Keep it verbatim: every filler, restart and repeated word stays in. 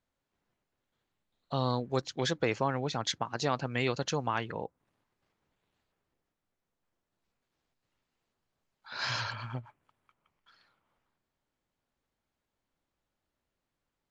嗯，我我是北方人，我想吃麻酱，它没有，它只有麻油。